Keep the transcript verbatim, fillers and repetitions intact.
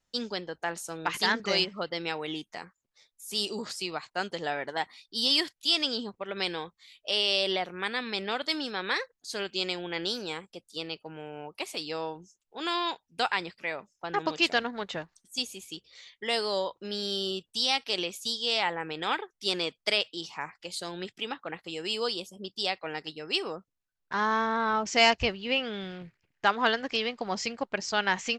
Cinco en total son. Bastante. Cinco hijos de mi abuelita. Sí, uff, sí, bastantes, la verdad. Y ellos tienen hijos, por lo menos. Eh, la hermana menor de mi mamá solo tiene una niña que tiene como, qué sé yo, uno, dos años creo, cuando Ah, poquito, mucho. no es mucho. Sí, sí, sí. Luego, mi tía que le sigue a la menor tiene tres hijas, que son mis primas con las que yo vivo, y esa es mi tía con la que yo vivo. Ah, o sea que viven, estamos hablando que viven como cinco personas, cinco